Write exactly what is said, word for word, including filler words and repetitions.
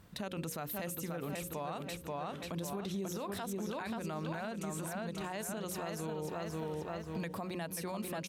hat und das war Festival und Sport. Und Sport. Und das wurde hier so krass gut angenommen, ne? Dieses mit Halse, das war so eine Kombination von